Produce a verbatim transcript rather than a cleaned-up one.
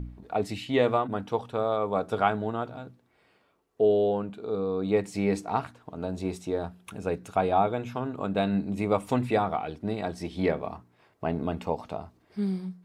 Als ich hier war, meine Tochter war drei Monate alt und äh, jetzt sie ist acht und dann sie ist hier seit drei Jahren schon und dann sie war fünf Jahre alt, ne, als sie hier war, mein, meine Tochter. Hm.